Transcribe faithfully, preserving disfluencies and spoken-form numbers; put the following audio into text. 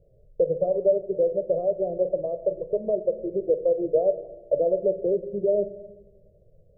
तो हिसाब अदालत के जज ने कहा कि आइंदा समाअत पर मुकम्मल तफसीली दस्तावेजात अदालत में पेश की जाए